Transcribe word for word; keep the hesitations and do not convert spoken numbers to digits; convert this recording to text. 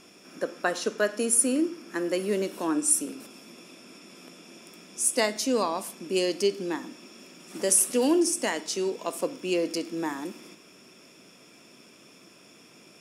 the Pashupati seal and the unicorn seal. Statue of bearded man. The stone statue of a bearded man